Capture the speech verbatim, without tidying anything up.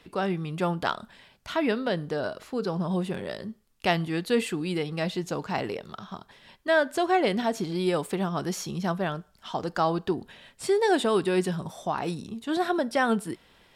关于民众党，他原本的副总统候选人感觉最属意的应该是邹开莲嘛哈。那邹开莲他其实也有非常好的形象，非常好的高度。其实那个时候我就一直很怀疑，就是他们这样子